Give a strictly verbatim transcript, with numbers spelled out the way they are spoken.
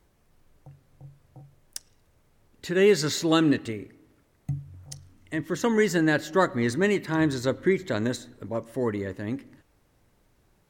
Today is a solemnity, and for some reason that struck me. As many times as I've preached on this, about forty I think,